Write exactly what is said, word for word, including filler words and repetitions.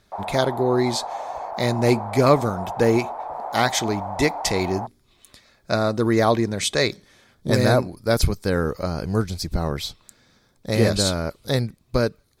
categories, and they governed, they actually dictated uh, the reality in their state. And when, that that's with their uh, emergency powers. And, yes. Uh, and but